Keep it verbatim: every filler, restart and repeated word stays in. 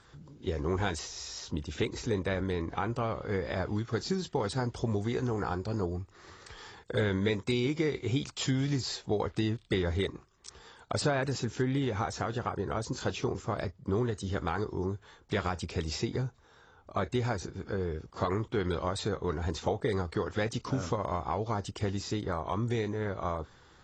Ja, nogen har smidt i fængsel endda, men andre øh, er ude på et sidespor, og så har han promoveret nogle andre nogen. Øh, men det er ikke helt tydeligt, hvor det bærer hen. Og så er det selvfølgelig, har Saudi-Arabien også en tradition for, at nogle af de her mange unge bliver radikaliseret. Og det har øh, kongedømmet også under hans forgænger gjort, hvad de kunne ja. for at afradikalisere og omvende og